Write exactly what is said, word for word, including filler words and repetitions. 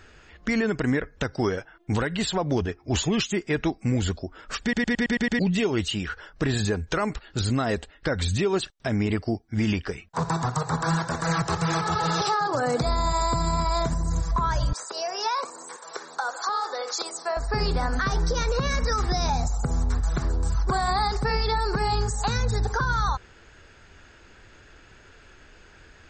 Пели, например, такое: «Враги свободы, услышьте эту музыку. Уделайте их. Президент Трамп знает, как сделать Америку великой».